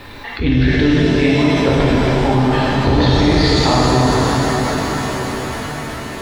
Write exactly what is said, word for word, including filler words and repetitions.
In return, Amy Dupont owned Ghostface Tahoe.